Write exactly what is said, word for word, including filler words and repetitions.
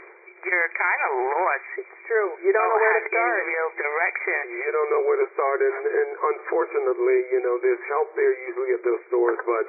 You're kind of lost. It's true. You don't know where to start. Real direction. You don't know where to start, and, and unfortunately, you know, there's help there usually at those stores, but